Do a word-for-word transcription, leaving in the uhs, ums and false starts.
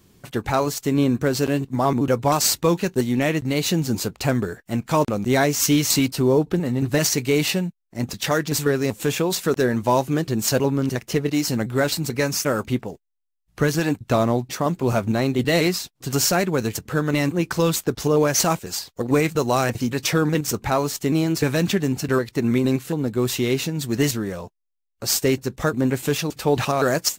after Palestinian President Mahmoud Abbas spoke at the United Nations in September and called on the I C C to open an investigation and to charge Israeli officials for their involvement in settlement activities and aggressions against our people. President Donald Trump will have ninety days to decide whether to permanently close the P L O S office or waive the law if he determines the Palestinians have entered into direct and meaningful negotiations with Israel. A State Department official told Haaretz